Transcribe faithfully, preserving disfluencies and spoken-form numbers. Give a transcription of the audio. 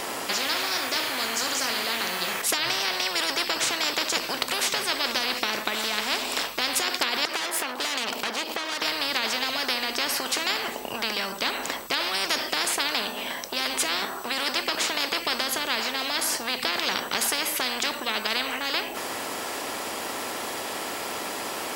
राजीनामा अद्याप मंजूर झालेला नाहीये. साने यांनी विरोधी पक्षनेत्याची उत्कृष्ट जबाबदारी पार पाडली आहे. त्यांचा कार्यकाळ संपल्याने अजित पवार यांनी राजीनामा देण्याच्या सूचना दिल्या होत्या. त्यामुळे दत्ता साने यांचा विरोधी पक्षनेते पदाचा राजीनामा स्वीकारला असे संजोग वाघारे म्हणाले.